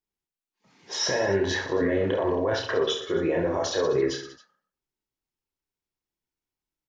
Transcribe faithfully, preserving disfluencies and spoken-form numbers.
"Sands" remained on the west coast through the end of hostilities.